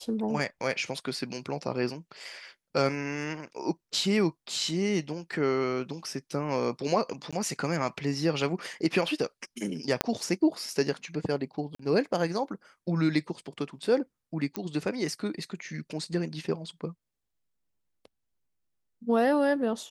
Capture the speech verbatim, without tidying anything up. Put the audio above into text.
C'est bon. Ouais, ouais, je pense que c'est bon plan, t'as raison. Euh, ok, ok, donc euh, donc c'est un euh, pour moi pour moi c'est quand même un plaisir, j'avoue. Et puis ensuite il y a courses et courses, c'est-à-dire que tu peux faire les courses de Noël par exemple, ou le, les courses pour toi toute seule, ou les courses de famille. Est-ce que est-ce que tu considères une différence ou pas? Ouais, ouais, bien sûr.